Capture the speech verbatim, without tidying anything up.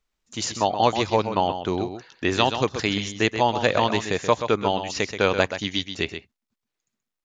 investissements environnementaux, les entreprises dépendraient en effet fortement du secteur d'activité.